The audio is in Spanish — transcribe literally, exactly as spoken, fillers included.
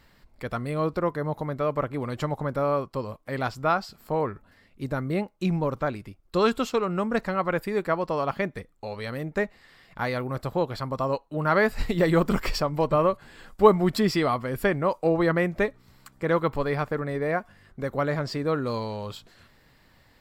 Que también otro que hemos comentado por aquí, bueno, de hecho hemos comentado todo, el Asdas Fall y también Immortality. Todos estos son los nombres que han aparecido y que ha votado la gente. Obviamente hay algunos de estos juegos que se han votado una vez y hay otros que se han votado pues muchísimas veces, ¿no? Obviamente creo que podéis hacer una idea de cuáles han sido los...